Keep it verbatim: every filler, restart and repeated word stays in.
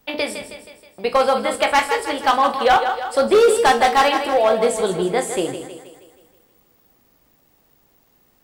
is because of this capacitance will come out here. So these the current through all this will be the same.